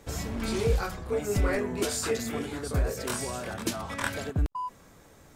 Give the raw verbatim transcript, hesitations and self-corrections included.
Jadi aku mau main di sini.